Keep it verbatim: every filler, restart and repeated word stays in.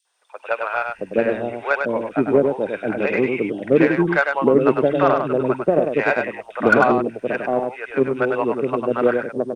قدمها وثبتها الجمهورية الأمريكي لأنه كان المفترض في هذه المقترحات التي يتم منها